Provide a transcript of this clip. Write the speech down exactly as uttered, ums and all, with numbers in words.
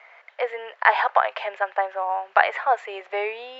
as in I help out in camp sometimes lor but it's how to say it's very